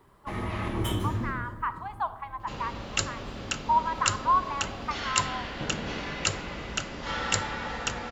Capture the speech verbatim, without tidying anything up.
ห้องน้ำค่ะช่วยส่งใครมาจัดการที่ไหนโทรมาสามรอบแล้วไม่มีใครมาเลย